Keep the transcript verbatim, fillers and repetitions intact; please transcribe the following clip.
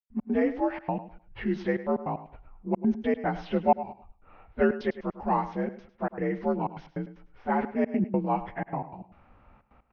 Monday for help, Tuesday for wealth, Wednesday best of all, Thursday for crosses, Friday for losses, Saturday no luck at all.